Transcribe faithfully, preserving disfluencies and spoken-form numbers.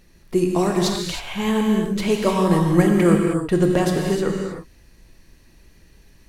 the artist can take on and render to the best of his or